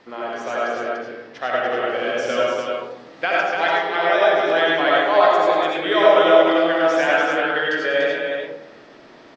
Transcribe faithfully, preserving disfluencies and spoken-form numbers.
and I decided to try to go to bed. So that's, I, I like to blame my box, and we all know we're sad that we're here today.